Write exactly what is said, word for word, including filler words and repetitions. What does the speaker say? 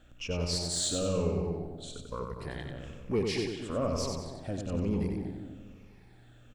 Just so, said Barbicane, which, for us, has no meaning.